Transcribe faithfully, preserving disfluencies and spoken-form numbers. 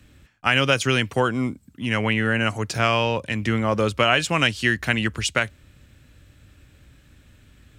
I know that's really important, you know, when you're in a hotel and doing all those, but I just want to hear kind of your perspective